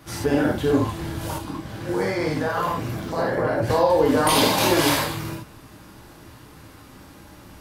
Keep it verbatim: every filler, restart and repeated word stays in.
Center too. Way down, fire rats all the way down the chimney.